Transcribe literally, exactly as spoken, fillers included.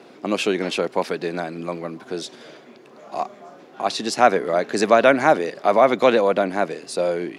I'm not sure you're going to show a profit doing that in the long run, because I, I should just have it, right? Because if I don't have it, I've either got it or I don't have it. So